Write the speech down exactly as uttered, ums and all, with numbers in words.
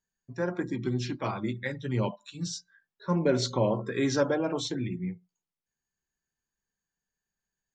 Interpreti principali Anthony Hopkins, Campbell Scott e Isabella Rossellini.